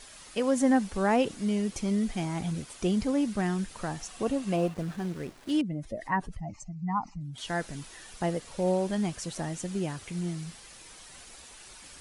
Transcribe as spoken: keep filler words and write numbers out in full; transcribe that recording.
It was in a bright new tin pan, and its daintily browned crust would have made them hungry, even if their appetites had not been sharpened by the cold and exercise of the afternoon.